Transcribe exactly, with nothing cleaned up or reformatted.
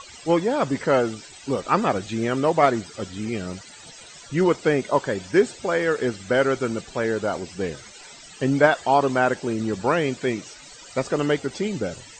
Well, yeah, because look, I'm not a G M. Nobody's a G M. You would think, okay, this player is better than the player that was there. And that automatically in your brain thinks that's going to make the team better.